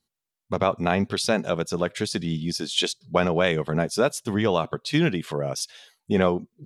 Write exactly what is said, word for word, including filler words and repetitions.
about nine percent of its electricity usage just went away overnight. So that's the real opportunity for us. You know,